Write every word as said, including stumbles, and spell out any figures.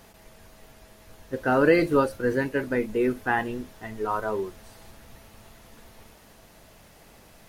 The coverage was presented by Dave Fanning and Laura Woods.